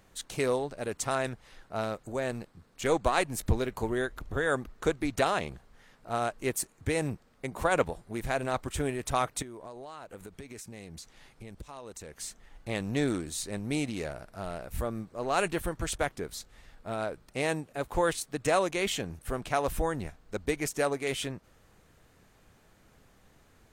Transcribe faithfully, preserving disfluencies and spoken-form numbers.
killed at a time uh, when Joe Biden's political career, career could be dying. Uh, it's been incredible. We've had an opportunity to talk to a lot of the biggest names in politics and news and media uh, from a lot of different perspectives. Uh, and, of course, the delegation from California, the biggest delegation